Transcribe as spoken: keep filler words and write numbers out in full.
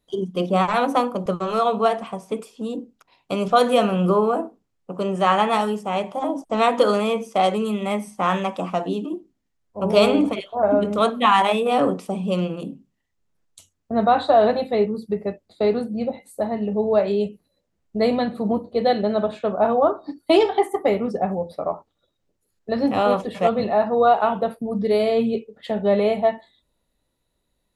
قلتك يعني أنا مثلا كنت بمر بوقت حسيت فيه اني فاضية من جوه، وكنت زعلانة أوي ساعتها. سمعت أغنية سألوني الناس عنك يا حبيبي، وكأن اوه، فيروز أوي. بترد عليا وتفهمني. انا بعشق اغاني فيروز بجد. فيروز دي بحسها اللي هو ايه، دايما في مود كده اللي انا بشرب قهوه. هي بحس فيروز قهوه بصراحه. لازم تكوني اه بتشربي فعلا. القهوه قاعده في مود رايق شغلاها.